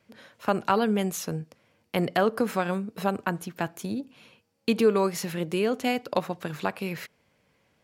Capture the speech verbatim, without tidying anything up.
van alle mensen en elke vorm van antipathie, ideologische verdeeldheid of oppervlakkige